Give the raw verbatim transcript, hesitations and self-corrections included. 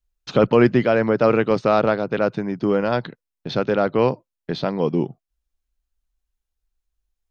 Euskal politikaren betaurreko zaharrak ateratzen dituenak, esaterako, esango du.